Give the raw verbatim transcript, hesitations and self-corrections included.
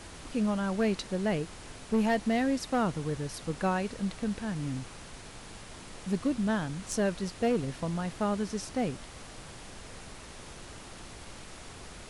On our way to the lake, we had Mary's father with us for guide and companion. The good man served as bailiff on my father's estate.